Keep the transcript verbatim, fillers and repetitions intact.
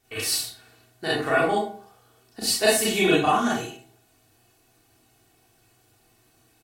Isn't that incredible? That's, that's the human body.